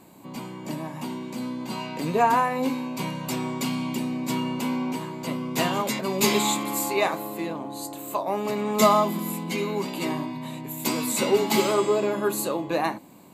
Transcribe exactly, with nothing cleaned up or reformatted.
And I And I, and I wish you could see how it feels to fall in love with you again. It feels so good, but it hurts so bad.